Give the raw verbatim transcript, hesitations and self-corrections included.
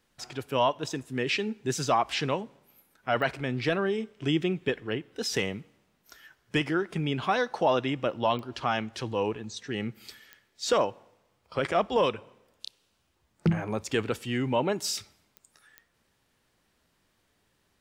Ask you to fill out this information. This is optional. I recommend generally leaving bitrate the same. Bigger can mean higher quality, but longer time to load and stream. So, click upload. And let's give it a few moments.